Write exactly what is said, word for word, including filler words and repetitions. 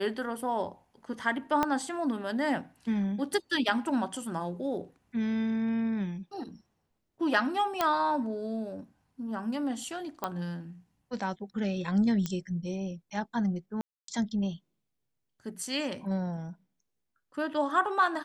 예를 들어서 그 다리뼈 하나 심어 놓으면은 음, 어쨌든 양쪽 맞춰서 나오고. 음. 응. 그 양념이야 뭐. 양념이야 쉬우니까는. 그 나도 그래. 양념 이게 근데 배합하는 게 좀 귀찮긴 해. 그치? 어. 그래도 하루 만에